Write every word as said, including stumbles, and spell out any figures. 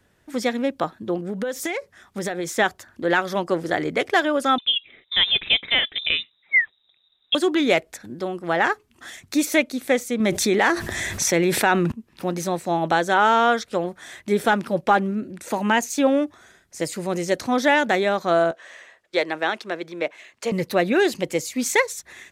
vous n'y arrivez pas. Donc vous bossez, vous avez certes de l'argent que vous allez déclarer aux impôts, aux oubliettes. Donc voilà. Qui c'est qui fait ces métiers-là? C'est les femmes qui ont des enfants en bas âge, qui ont des femmes qui n'ont pas de formation. C'est souvent des étrangères. D'ailleurs, euh, il y en avait un qui m'avait dit « Mais t'es nettoyeuse, mais t'es Suissesse ».